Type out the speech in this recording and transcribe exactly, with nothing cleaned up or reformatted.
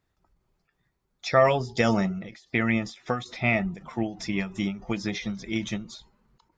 Charles Dellon experienced firsthand the cruelty of the Inquisition's agents.